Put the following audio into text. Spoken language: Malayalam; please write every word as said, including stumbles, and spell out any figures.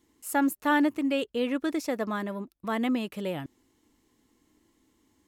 സംസ്ഥാനത്തിന്റെ എഴുപത് ശതമാനവും വനമേഖലയാണ്.